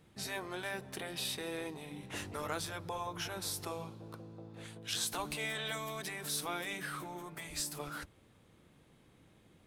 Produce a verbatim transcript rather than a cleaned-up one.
землетрясений. Но разве Бог жесток? Жестокие люди в своих убийствах.